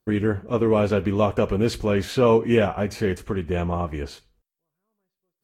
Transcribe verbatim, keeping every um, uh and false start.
reader. Otherwise, I'd be locked up in this place. So, yeah, I'd say it's pretty damn obvious.